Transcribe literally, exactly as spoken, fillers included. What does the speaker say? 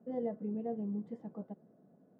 de la primera de muchas acotaciones.